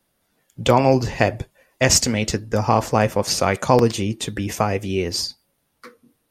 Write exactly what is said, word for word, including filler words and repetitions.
Donald Hebb estimated the half-life of psychology to be five years.